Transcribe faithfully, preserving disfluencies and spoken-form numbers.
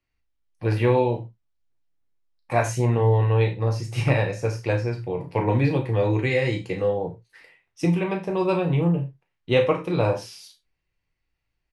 Pues yo casi no, no, no asistía a esas clases por, por lo mismo que me aburría y que no, simplemente no daba ni una. Y aparte las,